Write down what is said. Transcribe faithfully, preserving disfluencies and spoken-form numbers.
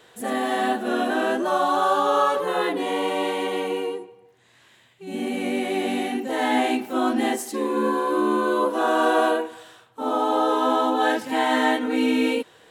ever laud her name, in thankfulness to her. Oh, what can we